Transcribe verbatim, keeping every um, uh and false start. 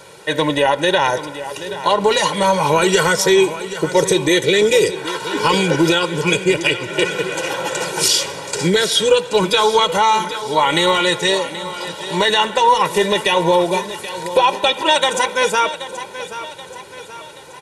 तो मुझे याद नहीं रहा। और बोले हम हम हवाई जहाज से ऊपर से देख लेंगे, हम गुजरात में नहीं आएंगे। मैं सूरत पहुंचा हुआ था, वो आने वाले थे। मैं जानता हूँ आखिर में क्या हुआ होगा। तो आप कल्पना कर सकते हैं साहब,